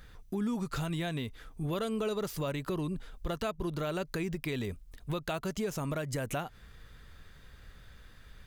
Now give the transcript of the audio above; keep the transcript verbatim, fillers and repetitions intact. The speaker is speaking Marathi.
उलुघ खान याने वरंगळवर स्वारी करून प्रतापरुद्राला कैद केले व काकतीय साम्राज्याचा